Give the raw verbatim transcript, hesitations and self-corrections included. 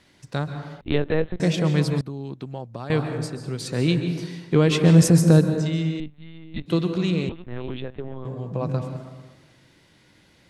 Tá? E até essa questão mesmo do, do mobile que você trouxe aí, eu acho que é a necessidade de, de todo cliente, né? Hoje já tem uma, uma plataforma